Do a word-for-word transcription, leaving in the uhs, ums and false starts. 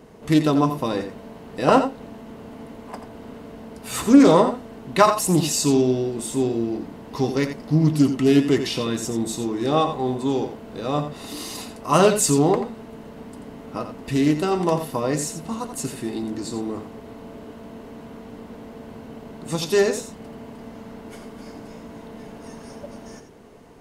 Peter Maffay. Ja? Früher gab's nicht so, so korrekt gute Playback-Scheiße und so, ja, und so, ja. Also hat Peter Maffays Warze für ihn gesungen. Du verstehst?